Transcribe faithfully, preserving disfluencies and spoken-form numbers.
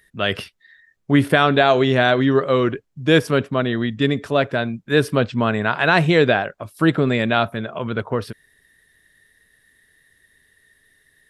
Like we found out we had, we were owed this much money. We didn't collect on this much money. And I, and I hear that frequently enough. And over the course of